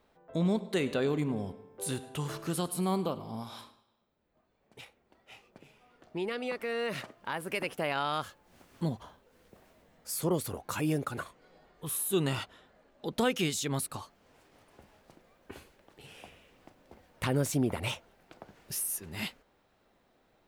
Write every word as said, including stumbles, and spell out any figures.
思っていたよりもずっと複雑なんだな。南谷君、預けてきたよ。もうそろそろ開演かな。っすね。待機しますか。楽しみだね。っすね。